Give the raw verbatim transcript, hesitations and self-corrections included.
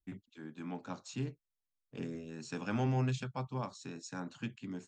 de, de mon quartier. Et c'est vraiment mon échappatoire. C'est, c'est un truc qui me